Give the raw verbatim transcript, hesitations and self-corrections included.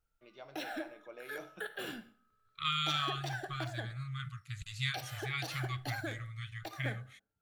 definitivamente en el colegio. Ay, parce, menos mal, porque si, si, si se va echando a perder uno, yo creo.